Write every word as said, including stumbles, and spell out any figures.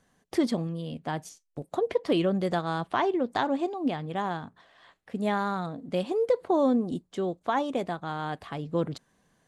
노트 정리, 나 지- 뭐 컴퓨터 이런 데다가 파일로 따로 해놓은 게 아니라 그냥 내 핸드폰 이쪽 파일에다가 다 이거를